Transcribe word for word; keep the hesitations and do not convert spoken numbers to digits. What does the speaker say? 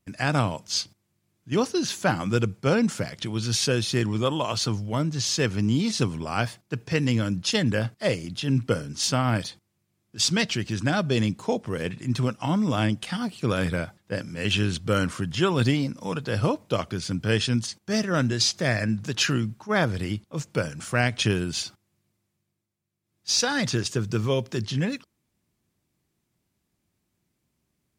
in adults. The authors found that a bone fracture was associated with a loss of one to seven years of life, depending on gender, age, and bone site. This metric has now been incorporated into an online calculator that measures bone fragility in order to help doctors and patients better understand the true gravity of bone fractures. Scientists have developed a genetic